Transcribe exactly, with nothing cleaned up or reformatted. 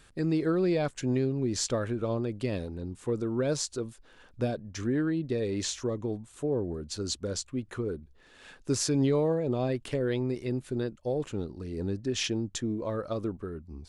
In the early afternoon we started on again, and for the rest of that dreary day struggled forwards as best we could, the Signor and I carrying the Infinite alternately in addition to our other burdens.